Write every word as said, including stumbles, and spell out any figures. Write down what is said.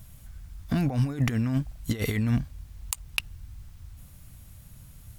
Mbɔ ho aduonu yɛ enum.